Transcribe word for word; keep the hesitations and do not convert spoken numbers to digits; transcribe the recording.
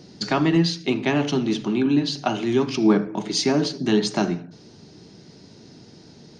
Les càmeres encara són disponibles als llocs web oficials de l'estadi.